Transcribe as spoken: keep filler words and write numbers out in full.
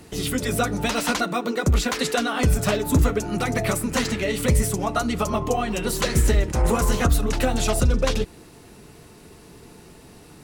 Ich würde dir sagen, wer das hat, der Babben gehabt, beschäftigt, deine Einzelteile zu verbinden. Dank der Kassentechnik, ey, ich flex dich so und an die Wand mal Bäune, das Flextape. Du hast dich absolut keine Chance in dem Battle.